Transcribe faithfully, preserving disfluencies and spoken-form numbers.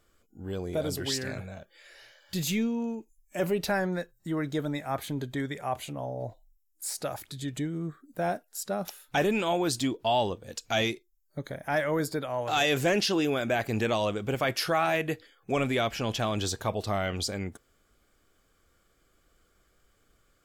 really that understand that. Did you, every time that you were given the option to do the optional stuff, did you do that stuff? I didn't always do all of it. I Okay, I always did all of it. I eventually went back and did all of it, but if I tried one of the optional challenges a couple times and